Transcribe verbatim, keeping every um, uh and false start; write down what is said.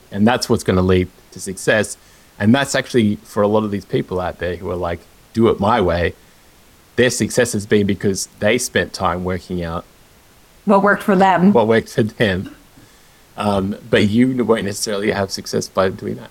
And that's what's going to lead to success. And that's actually, for a lot of these people out there who are like, do it my way, their success has been because they spent time working out what worked for them. What worked for them. Um, but you won't necessarily have success by doing that.